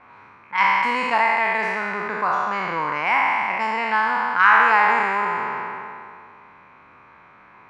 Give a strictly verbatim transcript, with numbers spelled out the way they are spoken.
actually correct address ಬಂದ್ಬಿಟ್ಟು first main ರೋಡೇ, ಯಾಕಂದರೆ ನಾನು ಆಡಿ ಆಡಿ ರೋಡ್